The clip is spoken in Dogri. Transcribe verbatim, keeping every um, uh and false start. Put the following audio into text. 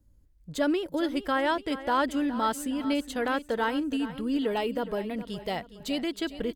जमी उल हिकाया ते ताज उल मासीर ने छड़ा तराइन दी दूई लड़ाई दा बर्णन कीता ऐ, जेह्‌दे च